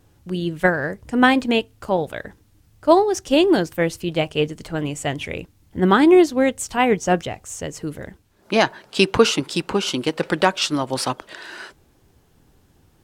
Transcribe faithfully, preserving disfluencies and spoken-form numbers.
weaver combined to make Culver. Coal was king those first few decades of the twentieth century, and the miners were its tired subjects, says Hoover. Yeah, keep pushing, keep pushing, get the production levels up.